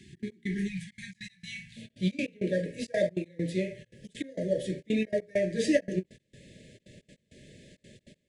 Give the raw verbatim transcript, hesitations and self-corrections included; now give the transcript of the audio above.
ये गेम का इस टाइप की गेम्स है, उसके बाद आपसे पिन मांगता है। जैसे